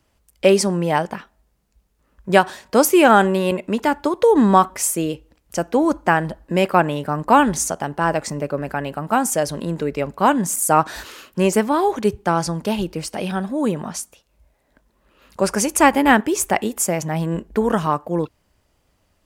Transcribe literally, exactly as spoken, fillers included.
ei sun mieltä. Ja tosiaan niin, mitä tutummaksi sä tuut tämän mekaniikan kanssa, tämän päätöksentekomekaniikan kanssa ja sun intuition kanssa, niin se vauhdittaa sun kehitystä ihan huimasti. Koska sit sä et enää pistä itseesi näihin turhaa kulut.